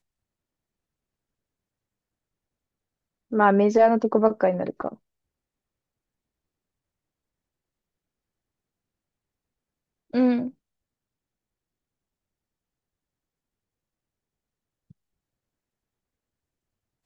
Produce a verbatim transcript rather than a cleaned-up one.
まあ、メジャーなとこばっかりになるか。うん。